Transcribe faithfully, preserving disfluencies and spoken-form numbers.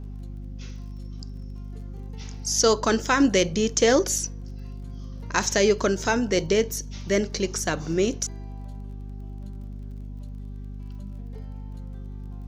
So confirm the details. After you confirm the dates, then click submit.